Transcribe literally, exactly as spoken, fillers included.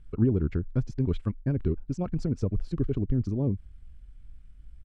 But real literature, as distinguished from anecdote, does not concern itself with superficial appearances alone.